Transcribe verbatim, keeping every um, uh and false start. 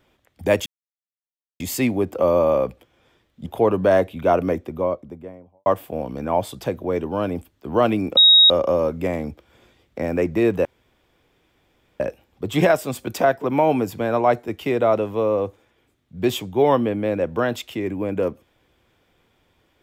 that you see with uh, your quarterback. You got to make the guard, the game hard for him, and also take away the running the running uh, uh, game. And they did that. But you had some spectacular moments, man. I like the kid out of uh, Bishop Gorman, man, that Branch kid who ended up